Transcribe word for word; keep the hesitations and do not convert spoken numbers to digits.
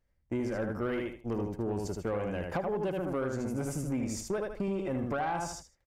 These are great little tools to throw in there. A couple of different versions. This is the split pea and brass